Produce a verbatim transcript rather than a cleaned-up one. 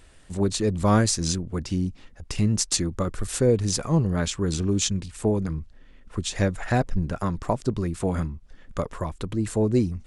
which advises what he attends to, but preferred his own rash resolution before them, which have happened unprofitably for him, but profitably for thee.